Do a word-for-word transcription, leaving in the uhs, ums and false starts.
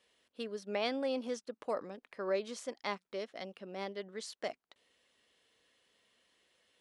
He was manly in his deportment, courageous and active, and commanded respect.